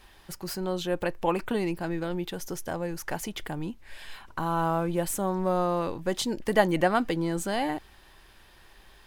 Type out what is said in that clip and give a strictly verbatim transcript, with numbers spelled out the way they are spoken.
skúsenosť, že pred poliklinikami veľmi často stávajú s kasičkami a ja som väčšin, teda nedávam peniaze,